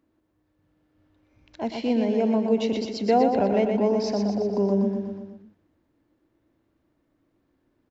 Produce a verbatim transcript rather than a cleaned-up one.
афина я могу через тебя управлять голосом гуглом